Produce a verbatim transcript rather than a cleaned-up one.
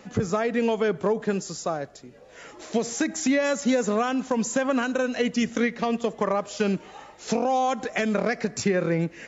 presiding over a broken society. For six years, he has run from seven hundred eighty-three counts of corruption, fraud, and racketeering